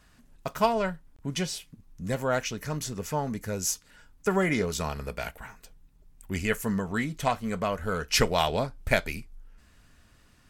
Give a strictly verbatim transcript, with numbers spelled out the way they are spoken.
A caller who just never actually comes to the phone because the radio's on in the background. We hear from Marie talking about her Chihuahua, Peppy.